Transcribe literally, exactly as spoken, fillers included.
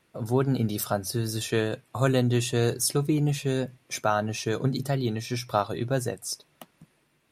wurden in die französische, holländische, slowenische, spanische und italienische Sprache übersetzt.